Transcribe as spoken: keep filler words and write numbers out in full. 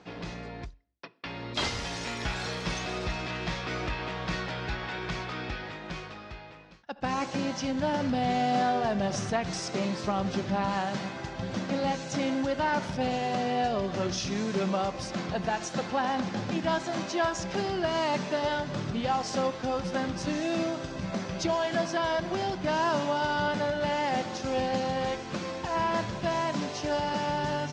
A package in the mail, M S X games from Japan. Collecting without fail those shoot 'em ups, that's the plan. He doesn't just collect them, he also codes them too. Join us and we'll go on electric adventures.